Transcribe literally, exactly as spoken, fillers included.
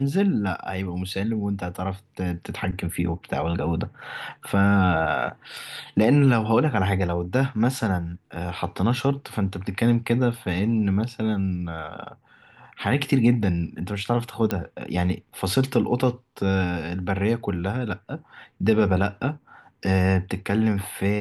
انزل لا هيبقى مسالم، وانت هتعرف ت- تتحكم فيه وبتاع والجو ده. ف لان لو هقولك على حاجه، لو ده مثلا آه، حطيناه شرط، فانت بتتكلم كده في ان مثلا آه، حاجات كتير جدا انت مش هتعرف تاخدها. يعني فصيلة القطط آه، البرية كلها لأ، دببة لأ. آه، بتتكلم في